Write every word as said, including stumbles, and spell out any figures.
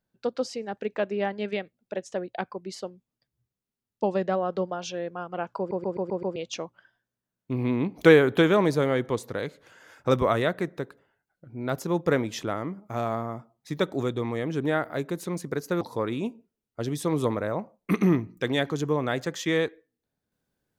toto si napríklad ja neviem predstaviť, ako by som povedala doma, že mám rakovinu niečo. Mm-hmm. To, je, to je veľmi zaujímavý postreh, lebo aj ja keď tak nad sebou premýšľam a si tak uvedomujem, že mňa, aj keď som si predstavil chorý a že by som zomrel, tak nejako, že bolo najťažšie